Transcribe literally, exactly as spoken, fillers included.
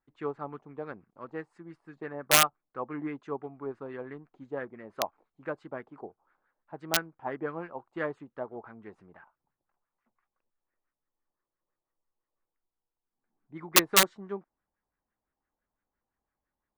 더블유에이치오 사무총장은 어제 스위스 제네바 더블유에이치오 본부에서 열린 기자회견에서 이같이 밝히고 하지만 발병을 억제할 수 있다고 강조했습니다. 미국에서 신종